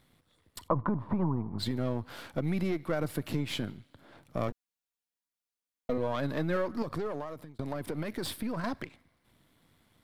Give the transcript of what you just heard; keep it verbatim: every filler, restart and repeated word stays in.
of good feelings, you know, immediate gratification. Uh, and, and there are, look, there are a lot of things in life that make us feel happy.